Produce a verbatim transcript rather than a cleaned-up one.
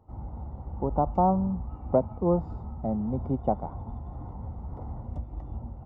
Uthapam, Bratwurst, and Nikujaga.